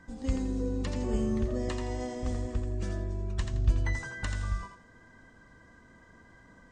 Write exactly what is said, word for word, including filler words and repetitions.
Been doing well.